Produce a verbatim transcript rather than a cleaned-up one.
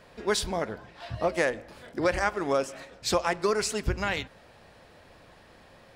We're smarter. Okay, what happened was, so I'd go to sleep at night.